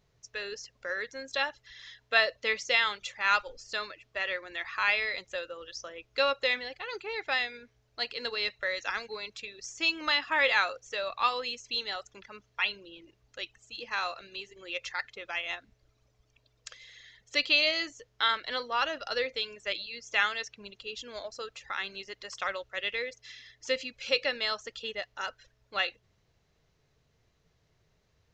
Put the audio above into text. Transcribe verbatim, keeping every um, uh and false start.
exposed to birds and stuff, but their sound travels so much better when they're higher, and so they'll just like go up there and be like, I don't care if I'm like in the way of birds, I'm going to sing my heart out so all these females can come find me and like see how amazingly attractive I am. Cicadas um, and a lot of other things that use sound as communication will also try and use it to startle predators. So if you pick a male cicada up, like